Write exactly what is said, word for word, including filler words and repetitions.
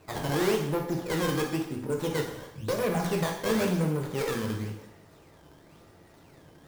a projekt do tých energetických procesov bere na seba oveľnú množstvo energie.